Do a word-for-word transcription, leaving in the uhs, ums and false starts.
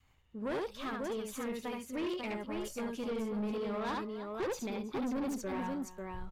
Wood County is served by three airports located in Mineola, Quitman, and Winnsboro.